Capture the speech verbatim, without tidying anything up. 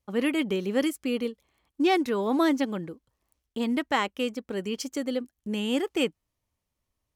അവരുടെ ഡെലിവറി സ്പീഡിൽ ഞാൻ രോമാഞ്ചം കൊണ്ടു. എൻറെ പാക്കേജ് പ്രതീക്ഷിച്ചതിലും നേരത്തെ എത്തി!